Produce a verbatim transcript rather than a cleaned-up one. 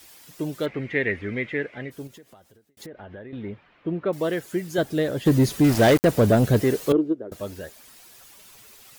तुमकां तुमचे रेज्युमेचेर आनी तुमचे पात्रतेचेर आदारिल्ली तुमकां बरें फिट जातले अशें दिसपी जायत्या पदां खातीर अर्ज धाडपाक जाय.